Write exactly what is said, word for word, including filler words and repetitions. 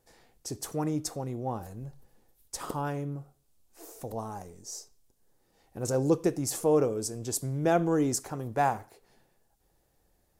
to twenty twenty-one, time flies. And as I looked at these photos and just memories coming back,